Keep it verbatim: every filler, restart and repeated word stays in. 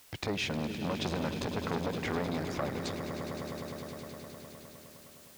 much as in a typical Mediterranean fight.